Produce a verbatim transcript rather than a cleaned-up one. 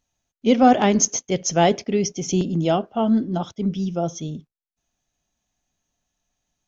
Er war einst der zweitgrößte See in Japan nach dem Biwa-See.